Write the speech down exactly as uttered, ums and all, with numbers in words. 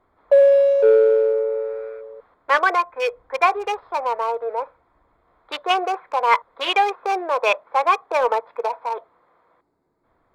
まもなく下り列車が参ります。危険ですから黄色い線まで下がってお待ちください。